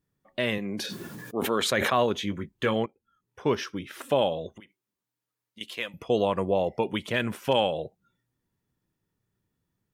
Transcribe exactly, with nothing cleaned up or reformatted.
and reverse psychology. We don't push, we fall. We, you can't pull on a wall, but we can fall.